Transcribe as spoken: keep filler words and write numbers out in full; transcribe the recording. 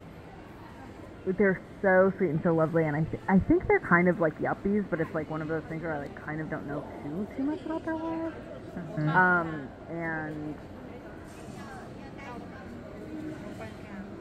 They're so sweet and so lovely, and I, th I think they're kind of like yuppies, but it's like one of those things where I like kind of don't know too too much about their lives. Mm-hmm. Um, and